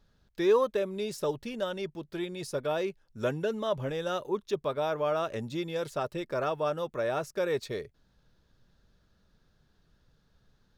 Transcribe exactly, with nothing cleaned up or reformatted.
તેઓ તેમની સૌથી નાની પુત્રીની સગાઈ લંડનમાં ભણેલા ઉચ્ચ પગારવાળા એન્જિનિયર સાથે કરાવવાનો પ્રયાસ કરે છે.